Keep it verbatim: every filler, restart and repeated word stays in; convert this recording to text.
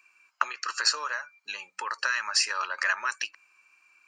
A mi profesora le importa demasiado la gramática.